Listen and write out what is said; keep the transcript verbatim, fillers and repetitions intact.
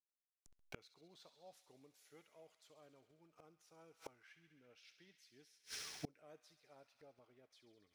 Das große Aufkommen führt auch zu einer hohen Anzahl verschiedener Spezies und einzigartiger Variationen.